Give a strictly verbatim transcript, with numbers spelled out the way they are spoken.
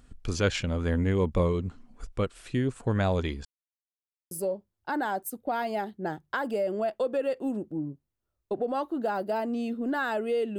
possession of their new abode with but few formalities. Ọzọ, a na-atụkwa anya na a ga-enwe obere urukpuru. Okpomọkụ ga-aga n'ihu na-arị elu